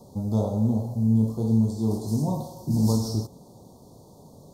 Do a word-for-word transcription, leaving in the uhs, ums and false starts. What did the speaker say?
Да, но необходимо сделать ремонт небольшой.